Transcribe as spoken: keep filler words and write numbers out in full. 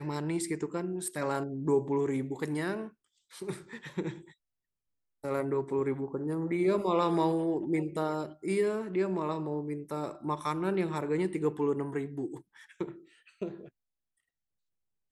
manis gitu kan, setelan dua puluh ribu kenyang. Setelan dua puluh ribu kenyang, dia malah mau minta, iya, dia malah mau minta makanan yang harganya tiga puluh enam ribu.